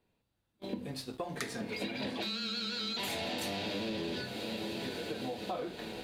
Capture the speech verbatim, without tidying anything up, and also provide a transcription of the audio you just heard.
into the bonkers end of things. Give it a bit more poke.